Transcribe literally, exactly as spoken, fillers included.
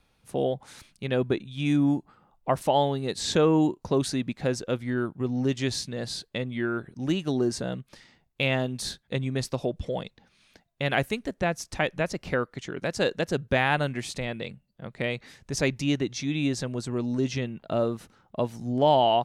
full, you know, but you are following it so closely because of your religiousness and your legalism, and and you miss the whole point. And I think that that's ty- that's a caricature. That's a that's a bad understanding. Okay, this idea that Judaism was a religion of of law